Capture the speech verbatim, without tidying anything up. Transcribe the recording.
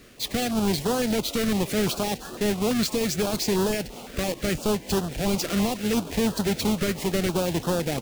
Cotton was very much down in the first half. At one stage they actually led by, by thirteen points, and that lead proved to be too big for Donegal to call back.